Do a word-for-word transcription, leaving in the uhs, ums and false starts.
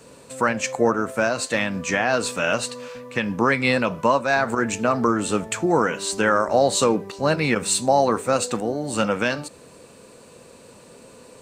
French Quarter Fest and Jazz Fest can bring in above average numbers of tourists. There are also plenty of smaller festivals and events